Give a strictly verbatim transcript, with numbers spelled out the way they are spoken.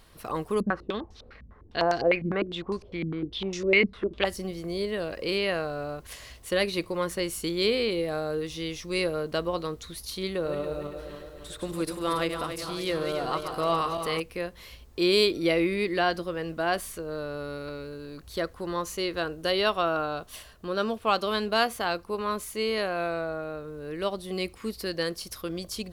enfin en colocation, heu, avec des mecs du coup qui qui jouaient sur platine vinyle et heu, c'est là que j'ai commencé à essayer et heu, j'ai joué, heu, d'abord dans tout style, heu, tout ce qu'on pouvait trouver en rave party, heu, hardcore, hard tech et il y a eu la drum and bass, heu, qui a commencé enfin d'ailleurs, heu, mon amour pour la drum and bass a commencé, heu, lors d'une écoute d'un titre mythique